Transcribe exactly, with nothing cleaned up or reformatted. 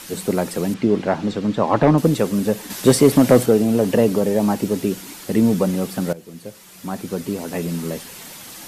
जस्तो लाग्छ भने त्यो राख्न सक्नुहुन्छ, हटाउन पनि सक्नुहुन्छ। जस्तै यसमा टच गरिदिनुलाई ड्र्याग गरेर माथिपट्टि रिमुभ भन्ने अप्सन रहेको हुन्छ, माथिपट्टि हटाइदिनुलाई